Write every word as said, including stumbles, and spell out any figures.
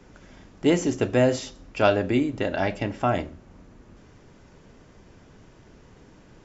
this is the best Jalebi that I can find